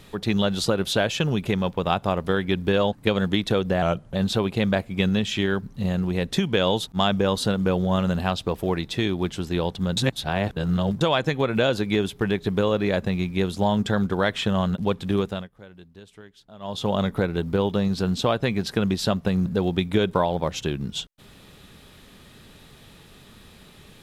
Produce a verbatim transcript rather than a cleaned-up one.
fourteen legislative session, we came up with, I thought, a very good bill. Governor vetoed that, and so we came back again this year, and we had two bills, my bill, Senate Bill one, and then House Bill forty-two, which was the ultimate. I didn't know. So I think what it does, it gives predictability. I think it gives long-term direction on what to do with unaccredited districts and also unaccredited buildings, and so I think it's going to be something that will be good for all of our students.